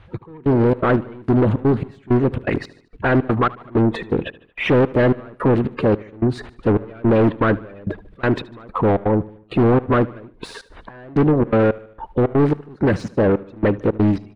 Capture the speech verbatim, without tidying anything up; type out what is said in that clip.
Accordingly, I gave them the whole history of the place, and of my coming to it, showed them my fortifications, the way I made my bed, planted my corn, cured my grapes, and, in a word, all that was necessary to make them easy.